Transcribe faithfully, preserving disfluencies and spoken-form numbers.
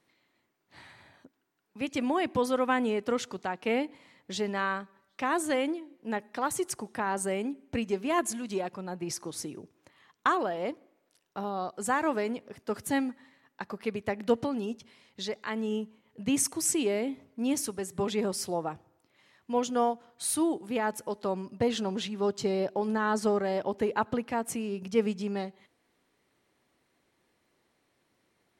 Viete, moje pozorovanie je trošku také, že na kázeň, na klasickú kázeň príde viac ľudí ako na diskusiu. Ale uh, zároveň to chcem ako keby tak doplniť, že ani diskusie nie sú bez Božieho slova. Možno sú viac o tom bežnom živote, o názore, o tej aplikácii, kde vidíme